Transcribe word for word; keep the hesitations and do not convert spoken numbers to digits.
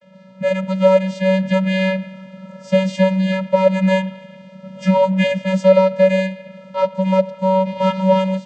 मेरी गुजारिश है जब ये सेशन ये पार्लियामेंट जो भी फैसला करे हुकूमत को मानवान